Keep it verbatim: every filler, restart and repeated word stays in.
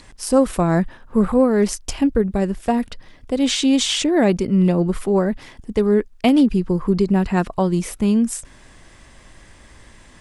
So far, her horror is tempered by the fact that she is sure I didn't know before that there were any people who did not have all these things.